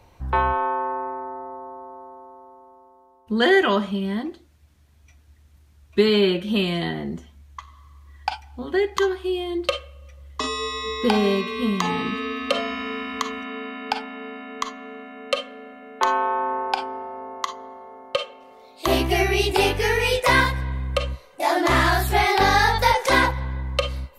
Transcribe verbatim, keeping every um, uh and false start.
Little hand, big hand. Little hand, big hand. Hickory dickory dock, the mouse ran up the clock.